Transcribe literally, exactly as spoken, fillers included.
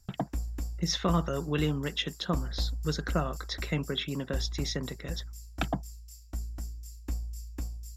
His father, William Richard Thomas, was a clerk to Cambridge University Syndicate.